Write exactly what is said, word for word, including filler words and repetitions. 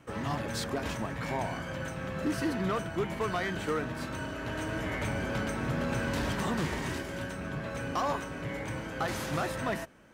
not have scratched my car. This is not good for my insurance. Oh, I smashed my...